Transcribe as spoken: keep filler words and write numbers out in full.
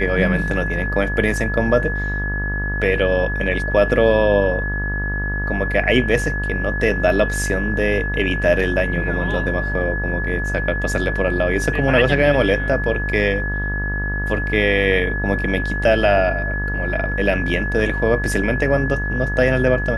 que obviamente no tienen como experiencia en combate, pero en el cuatro como que hay veces que no te da la opción de evitar el daño como no. en los demás juegos, como que sacar, pasarle por al lado. Y eso es como una cosa que me molesta porque porque como que me quita la como la, el ambiente del juego, especialmente cuando no está en el departamento.